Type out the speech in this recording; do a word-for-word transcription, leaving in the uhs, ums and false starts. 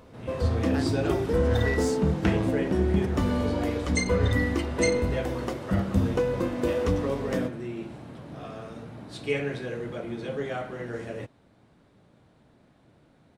So we had to set up this mainframe computer because I had to work, make it network properly, and to program the uh, scanners that everybody used. Every operator had a